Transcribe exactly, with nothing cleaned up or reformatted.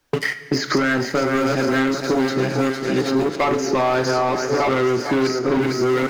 His grandfather had then told him that he would buy a house, however good over